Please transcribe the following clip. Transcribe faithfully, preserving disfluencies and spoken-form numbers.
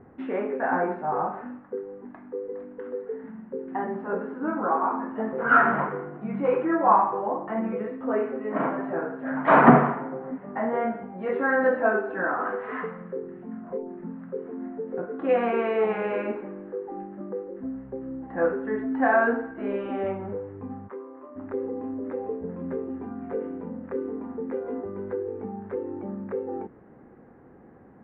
Shake the ice off. And so this is a rock, and so then you take your waffle and you just place it into the toaster. And then you turn the toaster on. Okay. Toaster's toasting.